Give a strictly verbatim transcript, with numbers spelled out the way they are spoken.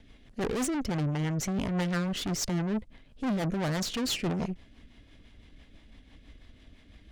"There isn't any Mamsie in the house," she stammered. "He had the last yesterday."